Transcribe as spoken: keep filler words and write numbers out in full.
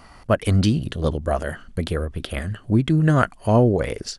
But indeed, little brother, Bagheera began, we do not always